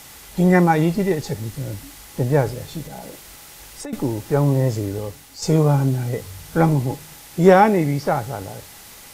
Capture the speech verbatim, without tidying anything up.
ဒီငါမှာအရေးကြီးတဲ့အချက်ကကျွန်တော်တင်ပြစရာရှိတာလေစိတ်ကိုပြောင်းလဲစေတော့ဇေဝနာရဲ့ရမှုဒီဟာနေပြီးစဆလာတယ်